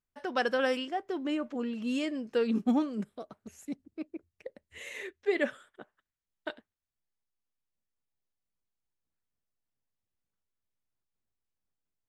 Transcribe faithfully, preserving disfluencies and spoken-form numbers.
gato para todo, el gato medio pulguiento, inmundo, sí. Pero